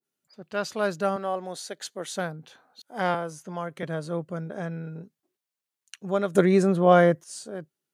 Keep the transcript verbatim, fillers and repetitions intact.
So Tesla is down almost six percent as the market has opened. And one of the reasons why it's it